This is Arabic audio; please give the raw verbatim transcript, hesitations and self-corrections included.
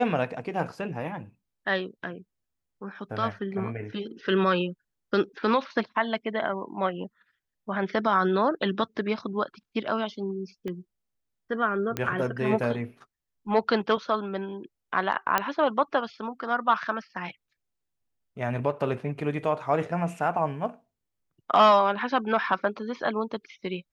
ما انا اكيد هغسلها يعني. ايوه ايوه. ونحطها تمام، في الم... كملي. في في الميه، في في نص الحله كده او ميه، وهنسيبها على النار. البط بياخد وقت كتير قوي عشان يستوي. سيبها على النار بياخد على قد فكره، ايه ممكن تقريبا؟ ممكن توصل من، على على حسب البطه، بس ممكن اربع خمس ساعات. يعني البطه ال اتنين كيلو دي تقعد حوالي خمس ساعات على النار؟ اه على حسب نوعها، فانت تسأل وانت بتشتريها.